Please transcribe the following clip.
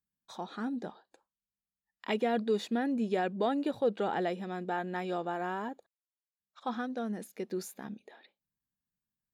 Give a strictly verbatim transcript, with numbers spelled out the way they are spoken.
خواهم داد. اگر دشمن دیگر بانگ خود را علیه من بر نیاورد، خواهم دانست که دوستم می‌داری.